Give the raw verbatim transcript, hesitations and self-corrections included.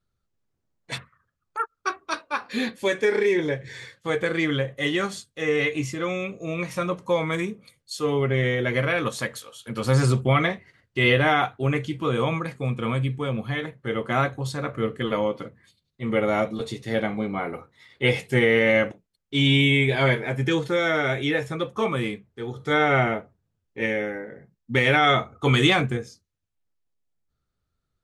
Fue terrible, fue terrible. Ellos eh, hicieron un, un stand-up comedy sobre la guerra de los sexos. Entonces se supone que era un equipo de hombres contra un equipo de mujeres, pero cada cosa era peor que la otra. En verdad, los chistes eran muy malos. Este, y a ver, ¿a ti te gusta ir a stand-up comedy? ¿Te gusta eh, ver a comediantes?